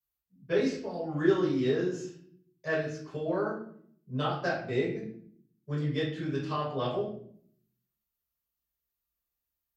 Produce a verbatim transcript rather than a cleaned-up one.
Baseball really is, at its core, not that big when you get to the top level.